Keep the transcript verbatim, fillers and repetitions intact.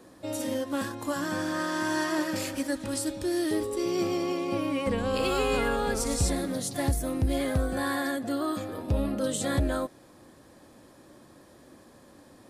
E depois de perder, oh. E hoje já não estás ao meu lado. No mundo já não